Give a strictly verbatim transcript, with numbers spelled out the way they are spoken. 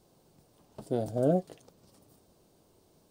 The heck?